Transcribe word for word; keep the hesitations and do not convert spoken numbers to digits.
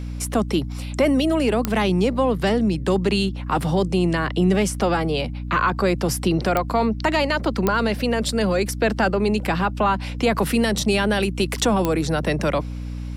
istoty. Ten minulý rok vraj nebol veľmi dobrý a vhodný na investovanie. A ako je to s týmto rokom? Tak aj na to tu máme finančného experta Dominika Hapla. Ty ako finančný analytik, čo hovoríš na tento rok?